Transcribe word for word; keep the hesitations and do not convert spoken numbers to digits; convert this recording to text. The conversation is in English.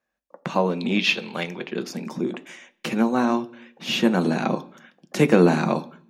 Polynesian languages include Kinilau, Sinilau, Tigilau,